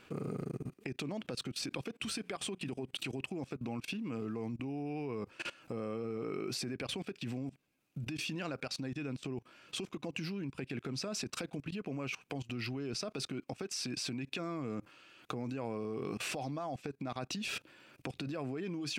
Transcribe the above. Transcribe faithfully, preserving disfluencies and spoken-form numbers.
euh, étonnante parce que c'est en fait tous ces persos qu'ils re- qu'ils retrouvent en fait dans le film, Lando, euh, euh, c'est des persos en fait qui vont définir la personnalité d'Han Solo. Sauf que quand tu joues une préquelle comme ça, c'est très compliqué pour moi, je pense, de jouer ça parce que en fait, c'est, ce n'est qu'un euh, comment dire euh, format en fait narratif pour te dire, vous voyez, nous aussi